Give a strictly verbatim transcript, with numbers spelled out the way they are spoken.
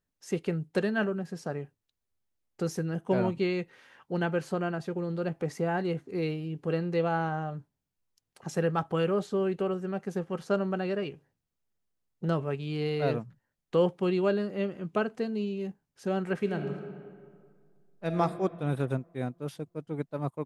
si es que entrena lo necesario. Entonces no es como Claro. que una persona nació con un don especial y, es- eh, y por ende va a ser el más poderoso y todos los demás que se esforzaron van a quedar ahí. No, pues aquí eh, Claro. todos por igual en, en- en parten y se van refinando. Es más justo en ese sentido. Entonces creo que está mejor